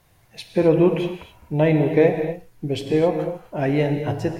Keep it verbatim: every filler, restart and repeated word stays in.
Espero dut, nahi nuke, besteok haien atzetik